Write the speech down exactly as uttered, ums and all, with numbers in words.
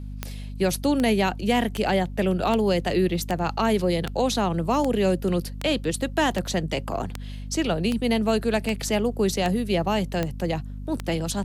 Jos tunne- ja järkiajattelun alueita yhdistävä aivojen osa on vaurioitunut, ei pysty päätöksentekoon. Silloin ihminen voi kyllä keksiä lukuisia hyviä vaihtoehtoja, mutta ei osaa